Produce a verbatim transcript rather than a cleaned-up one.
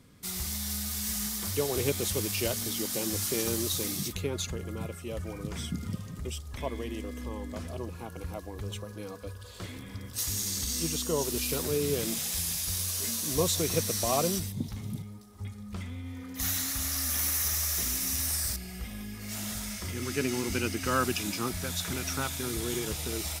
You don't want to hit this with a jet because you'll bend the fins, and you can't straighten them out if you have one of those. There's called a radiator comb. I don't happen to have one of those right now, but you just go over this gently and mostly hit the bottom. And we're getting a little bit of the garbage and junk that's kind of trapped there in the radiator fins.